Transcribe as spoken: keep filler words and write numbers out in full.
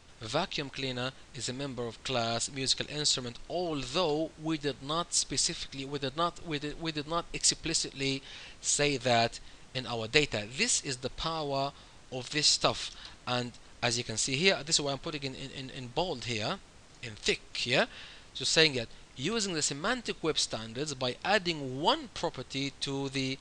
A vacuum cleaner is a member of class musical instrument, although we did not specifically, we did not, we did, we did not explicitly say that in our data. This is the power of this stuff, and as you can see here, this is why I'm putting in, in, in bold here, in thick here, so saying that using the semantic web standards by adding one property to the